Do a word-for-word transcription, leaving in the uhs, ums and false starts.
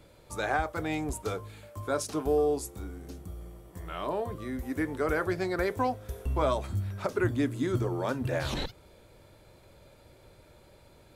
The happenings, the festivals, the... No? You, you didn't go to everything in April? Well, I better give you the rundown.